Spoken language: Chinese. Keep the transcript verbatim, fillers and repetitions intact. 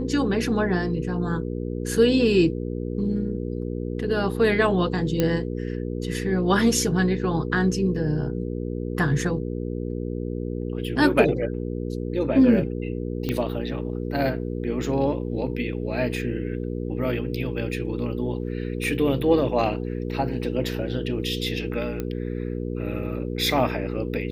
就没什么人，你知道吗？所以，嗯，这个会让我感觉，就是我很喜欢这种安静的感受。我觉得六百个人，六百个人地方很小嘛。嗯、但比如说我比我爱去，我不知道有你有没有去过多伦多？去多伦多的话，它的整个城市就其实跟呃上海和北